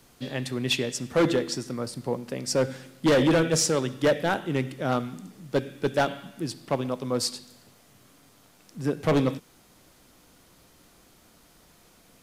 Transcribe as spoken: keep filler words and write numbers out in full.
and to initiate some projects is the most important thing. So yeah, you don't necessarily get that in a, um, but but that is probably not the most, probably not.